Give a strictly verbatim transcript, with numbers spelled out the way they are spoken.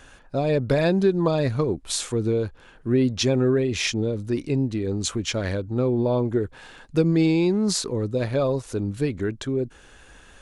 I abandoned my hopes for the regeneration of the Indians, which I had no longer the means or the health and vigor to